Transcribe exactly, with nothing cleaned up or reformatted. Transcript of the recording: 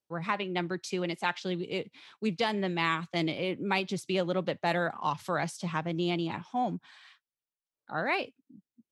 we're having number two, and it's actually, it, we've done the math, and it might just be a little bit better off for us to have a nanny at home. All right.